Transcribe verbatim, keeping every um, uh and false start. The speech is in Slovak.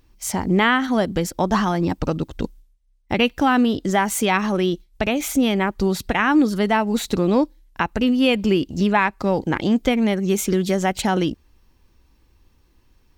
sa náhle bez odhalenia produktu. Reklamy zasiahli presne na tú správnu zvedavú strunu a priviedli divákov na internet, kde si ľudia začali